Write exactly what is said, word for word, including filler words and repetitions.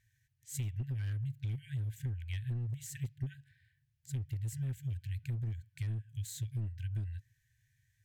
Siden har jeg blitt glad i å følge en viss rytme, samtidig som jeg foretrekker å bruke også andre bundet.